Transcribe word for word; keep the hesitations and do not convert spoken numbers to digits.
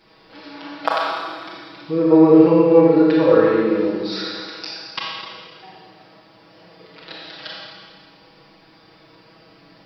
Move on home over the tar heels.